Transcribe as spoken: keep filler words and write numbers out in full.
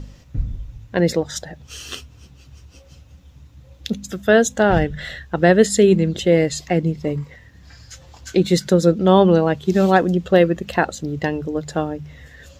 And he's lost it. It's the first time I've ever seen him chase anything. He just doesn't normally, like, you know, like when you play with the cats and you dangle a toy.